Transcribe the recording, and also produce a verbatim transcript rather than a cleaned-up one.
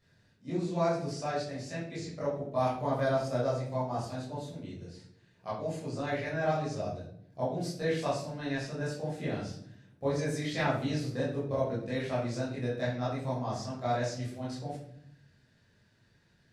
E usuários do site têm sempre que se preocupar com a veracidade das informações consumidas. A confusão é generalizada. Alguns textos assumem essa desconfiança, pois existem avisos dentro do próprio texto avisando que determinada informação carece de fontes confiáveis.